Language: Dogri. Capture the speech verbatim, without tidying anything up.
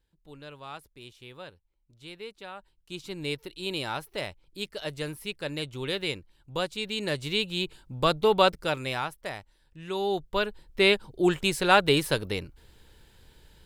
पुनर्वास पेशेवर, जेह्‌दे चा किश नेत्रहीनें आस्तै इक एजैंसी कन्नै जुड़े दे न, बची दी नज़री गी बद्धोबद्ध करने आस्तै लोऽ उप्पर ते उल्टी सलाह् देई सकदे न।